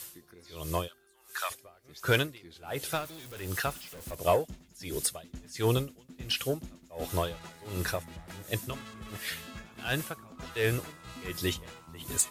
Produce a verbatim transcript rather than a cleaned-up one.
neuer Kraftwagen können den Leitfaden über den Kraftstoffverbrauch, C O zwei Emissionen und den Stromverbrauch neuer Personenkraftwagen entnommen werden, an allen Verkaufsstellen unentgeltlich erhältlich ist.